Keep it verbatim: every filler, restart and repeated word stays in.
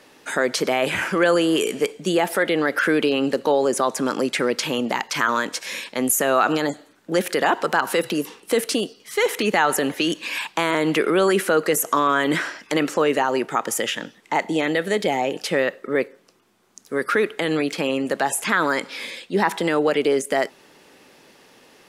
heard today. Really, the, the effort in recruiting, the goal is ultimately to retain that talent. And so I'm going to lift it up about fifty, fifty, fifty thousand feet and really focus on an employee value proposition. At the end of the day, to re recruit and retain the best talent, you have to know what it is that